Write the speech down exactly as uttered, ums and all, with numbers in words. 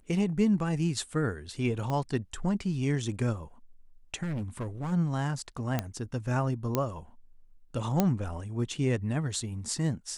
It had been by these firs he had halted twenty years ago, turning for one last glance at the valley below, the home valley which he had never seen since.